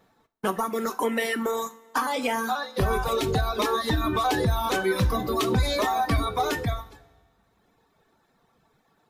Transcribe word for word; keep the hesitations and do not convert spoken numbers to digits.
Nos vamos, nos comemos allá. Yo voy con los diablos, vaya, vaya. Te envío con tu amiga, acá, para acá.